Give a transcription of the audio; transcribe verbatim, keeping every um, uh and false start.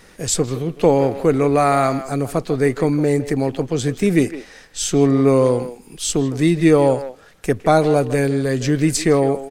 e soprattutto quello là, hanno fatto dei commenti molto positivi sul, sul video che parla del giudizio